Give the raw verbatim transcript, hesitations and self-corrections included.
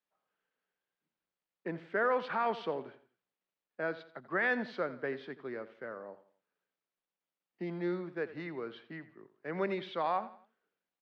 In Pharaoh's household, as a grandson basically of Pharaoh, he knew that he was Hebrew. And when he saw